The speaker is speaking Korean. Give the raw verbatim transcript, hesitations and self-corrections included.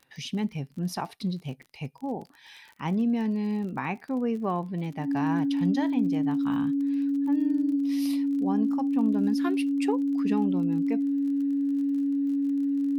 두시면 대부분 소프트는 되, 되고 아니면은 마이크로웨이브 오븐에다가 전자레인지에다가 한 원 컵 정도면 삼십 초? 그 정도면 꽤